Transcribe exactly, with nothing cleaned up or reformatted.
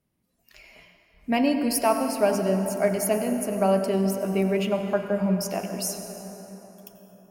Many Gustavus residents are descendants and relatives of the original Parker homesteaders.